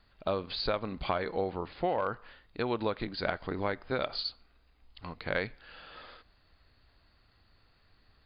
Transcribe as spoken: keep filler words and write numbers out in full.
of seven pi over four, it would look exactly like this. Okay?